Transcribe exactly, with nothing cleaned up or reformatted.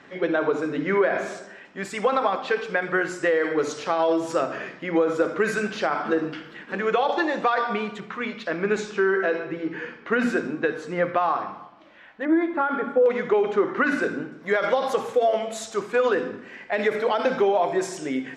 when I was in the U S. You see, one of our church members there was Charles. Uh, he was a prison chaplain, and he would often invite me to preach and minister at the prison that's nearby. And every time before you go to a prison, you have lots of forms to fill in, and you have to undergo, obviously,